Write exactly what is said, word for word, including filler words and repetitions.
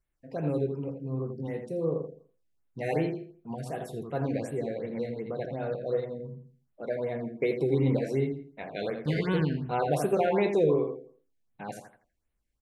Kan nurut nurutnya itu nyari masa sultan enggak sih, yang yang ibaratnya orang orang yang pay to win enggak sih? Nah, kalau hmm. uh, pasti kurangnya itu nah,